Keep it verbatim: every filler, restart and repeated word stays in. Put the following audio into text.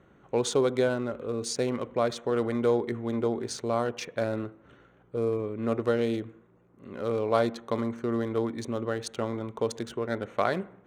Also again, uh, same applies for the window. If window is large and uh, not very uh, light coming through the window is not very strong, then caustics will render fine.